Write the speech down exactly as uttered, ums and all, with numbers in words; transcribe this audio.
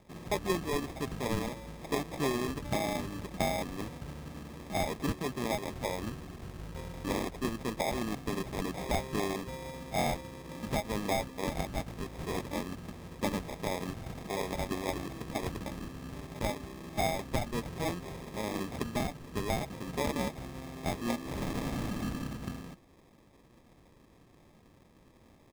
Hope you enjoyed this tutorial. Stay tuned and um, uh, do something on your phone. You know, since all you need to finish one is chapter uh, chapter lab or app episode on one of the phone or whatever you want to use to follow the button. So, uh, grab those points and sit back, relax, enjoy it. Have a look.